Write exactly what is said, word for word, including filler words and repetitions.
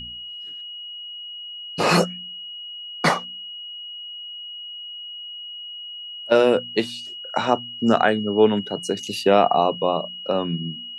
Äh, ich habe eine eigene Wohnung tatsächlich, ja, aber ähm,